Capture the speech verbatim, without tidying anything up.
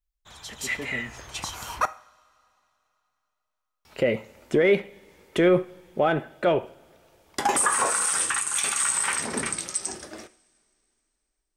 Okay, three, two, one, go.